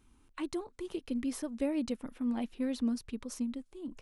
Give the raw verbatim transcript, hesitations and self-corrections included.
I don't think it can be so very different from life here as most people seem to think.